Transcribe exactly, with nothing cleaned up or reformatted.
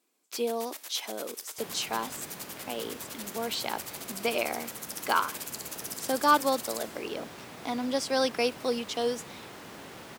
still chose to trust, praise, and worship their God. So God will deliver you. And I'm just really grateful you chose